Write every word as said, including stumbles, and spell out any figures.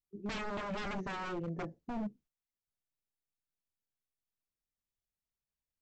Não, não realizei ainda. Hum.